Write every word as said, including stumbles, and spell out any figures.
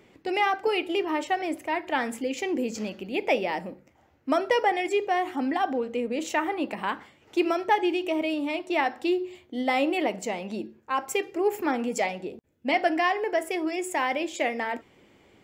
तो मैं आपको इटली भाषा में इसका ट्रांसलेशन भेजने के लिए तैयार हूँ। ममता बनर्जी पर हमला बोलते हुए शाह ने कहा कि ममता दीदी कह रही हैं कि आपकी लाइनें लग जाएंगी, आपसे प्रूफ मांगे जाएंगे। मैं बंगाल में बसे हुए सारे शरणार्थी